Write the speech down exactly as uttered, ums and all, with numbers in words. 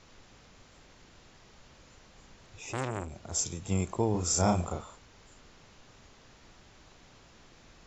фильмы о средневековых замках.